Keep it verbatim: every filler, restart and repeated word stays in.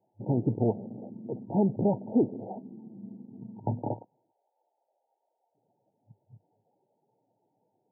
Jag tänker på temperatur.